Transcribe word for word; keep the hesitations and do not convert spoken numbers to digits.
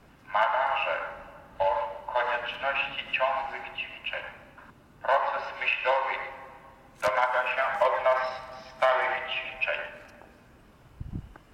Manarze o konieczności ciągłych ćwiczeń. Proces myślowy domaga się od nas stałych ćwiczeń.